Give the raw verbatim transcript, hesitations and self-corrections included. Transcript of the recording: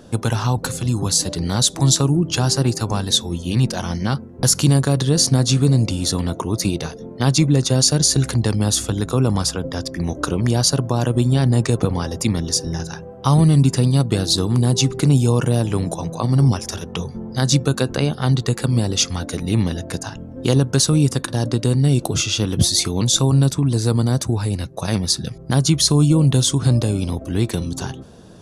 የበረሃው ክፍል ይወሰድና ስፖንሰሩ ጃሰር የተባለ ሰውዬን ይጠራና እስኪነጋ ድረስ ናጂብን እንዲይዘው ነግሮት ይሄዳል። ናጂብ ለጃሰር ስልክ እንደሚያስፈልገው ለማስረዳት ቢሞክርም ያሰር በአረብኛ ነገ በማለት ይመልስላታል። አሁን እንዲተኛ ቢያዘውም ናጂብ ግን እያወራ ያለውን ቋንቋ ምንም አልተረዳውም። ናጂብ በቀጣይ አንድ ደከም ያለ ሽማግሌ ይመለከታል። የለበሰው የተቀዳደደና የቆሸሸ ልብስ ሲሆን ሰውነቱ ለዘመናት ውሃ የነካ አይመስልም። ናጂብ ሰውየው እንደሱ ህንዳዊ ነው ብሎ ይገምታል።